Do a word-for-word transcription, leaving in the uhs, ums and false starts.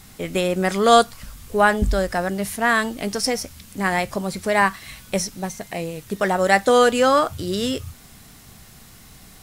de Merlot, cuánto de Cabernet Franc. Entonces, nada, es como si fuera, es más eh, tipo laboratorio y